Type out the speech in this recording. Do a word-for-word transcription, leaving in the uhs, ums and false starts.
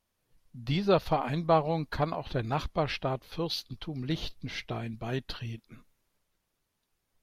Dieser Vereinbarung kann auch der Nachbarstaat Fürstentum Liechtenstein beitreten.